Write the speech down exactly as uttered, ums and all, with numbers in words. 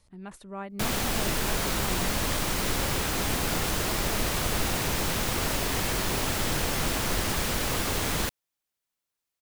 I must ride next.